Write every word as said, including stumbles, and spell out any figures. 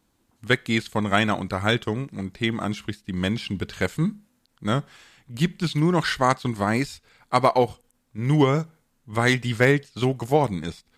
weggehst von reiner Unterhaltung und Themen ansprichst, die Menschen betreffen, ne, gibt es nur noch Schwarz und Weiß, aber auch nur, weil die Welt so geworden ist.